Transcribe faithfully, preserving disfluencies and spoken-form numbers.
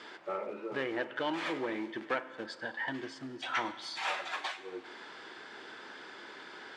They had gone away to breakfast at Henderson's house.